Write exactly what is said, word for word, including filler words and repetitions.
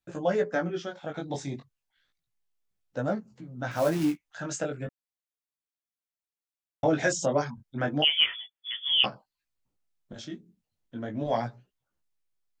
في الميه بتعمل له شويه حركات بسيطه، تمام، بحوالي خمسة آلاف جنيه. هو الحصه الواحده المجموعه، ماشي، المجموعه